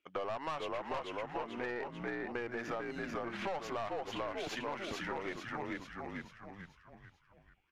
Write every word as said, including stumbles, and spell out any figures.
Dans la marche, dans la marche, dans la marche, mais, mais, mais les amis, les amis, force là, force là, sinon je suis horrible, horrible, horrible, horrible.